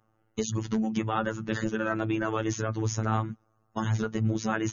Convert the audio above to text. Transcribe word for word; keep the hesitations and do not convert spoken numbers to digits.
इस गुफ्तगू के बाद हज़रत खिज़र नबी अलैहिस्सलातु वस्सलाम और हज़रत मूसा